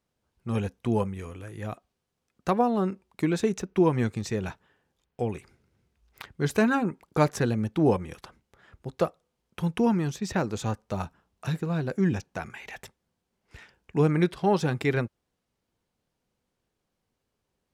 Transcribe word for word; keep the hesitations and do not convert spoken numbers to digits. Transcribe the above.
noille tuomioille. Ja tavallaan kyllä se itse tuomiokin siellä oli. Myös tänään katselemme tuomiota, mutta tuon tuomion sisältö saattaa aika lailla yllättää meidät. Luemme nyt Hosean kirjan